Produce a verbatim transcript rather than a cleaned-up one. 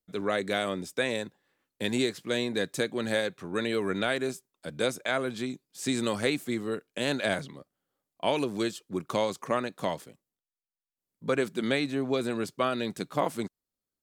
the right guy on the stand, and he explained that Tequin had perennial rhinitis, a dust allergy, seasonal hay fever, and asthma, all of which would cause chronic coughing. But if the major wasn't responding to coughing,